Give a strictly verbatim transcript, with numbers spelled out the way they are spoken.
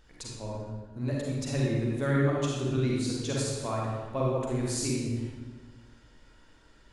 upon, and let me tell you that very much of the beliefs are justified by what we have seen.